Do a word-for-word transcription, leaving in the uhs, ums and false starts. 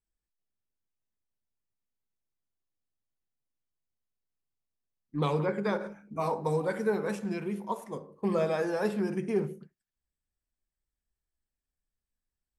ما هو ده كده، ما هو ما هو ده كده ما يبقاش من الريف اصلا. والله لا، ما يبقاش من الريف.